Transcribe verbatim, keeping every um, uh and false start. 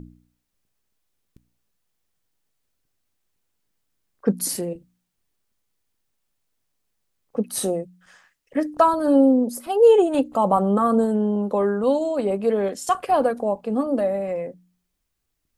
그치, 그치. 일단은 생일이니까 만나는 걸로 얘기를 시작해야 될 것 같긴 한데,